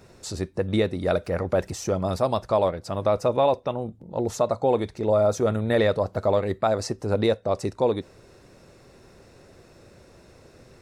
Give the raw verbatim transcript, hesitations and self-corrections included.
sä sitten dietin jälkeen rupeatkin syömään samat kalorit. Sanotaan, että sä oot aloittanut, ollut sata kolmekymmentä kiloa ja syönyt neljätuhatta kaloria päivässä, sitten sä diettaat siitä kolmekymmentä